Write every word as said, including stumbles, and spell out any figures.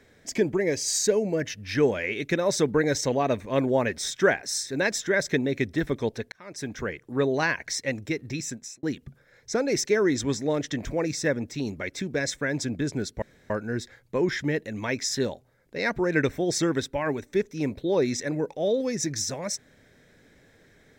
This can bring us so much joy. It can also bring us a lot of unwanted stress, and that stress can make it difficult to concentrate, relax, and get decent sleep. Sunday Scaries was launched in twenty seventeen by two best friends and business partners, Bo Schmidt and Mike Sill. They operated a full-service bar with fifty employees and were always exhausted